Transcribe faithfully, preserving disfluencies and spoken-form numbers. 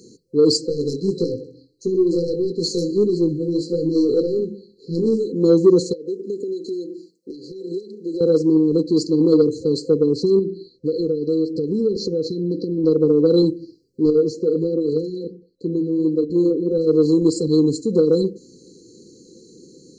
واستغربتها ټول وزارات سنجول جمهوریت اسلامی ایران همین موضوع را ثابت میکنه که هر یک دیگر از ممالک اسلامی اگر خواسته باشند و اراده قوی داشته باشند میتونن در برابر استعمار غیر که نمایندگی او را رژیم صهیونیستی دارند